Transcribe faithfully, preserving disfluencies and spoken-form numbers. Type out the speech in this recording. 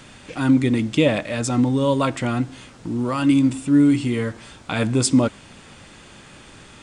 I'm going to get as I'm a little electron running through here. I have this much